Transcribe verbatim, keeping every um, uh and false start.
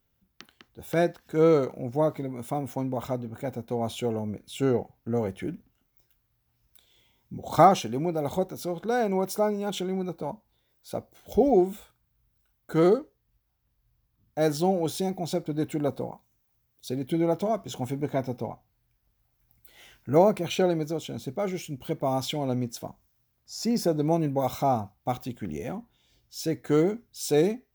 de fait qu'on voit que les femmes font une bracha de Birkat HaTorah sur leur, sur leur étude. Ça prouve que elles ont aussi un concept d'étude de la Torah. C'est l'étude de la Torah, puisqu'on fait Birkat HaTorah. Ce n'est pas juste une préparation à la mitzvah. Si ça demande une bracha particulière, c'est que c'est